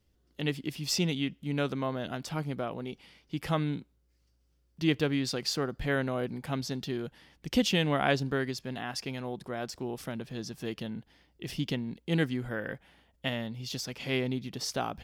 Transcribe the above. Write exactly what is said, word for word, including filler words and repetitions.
and if if you've seen it, you you know the moment I'm talking about when he he come. D F W is like sort of paranoid and comes into the kitchen where Eisenberg has been asking an old grad school friend of his if they can, if he can interview her. And he's just like, hey, I need you to stop